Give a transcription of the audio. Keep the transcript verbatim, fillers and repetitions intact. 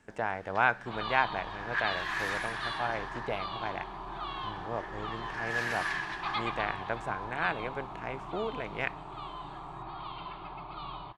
เข้าใจแต่ว่าคือมันยากแหละเข้าใจแต่เธอก็ต้องค่อยๆชี้แจงเข้าไปแหละว่าแบบเออเมืองไทยมันแบบมีแต่อาหารตามสั่งนะอะไรเงี้ยเป็นไทยฟู้ดอะไรเงี้ย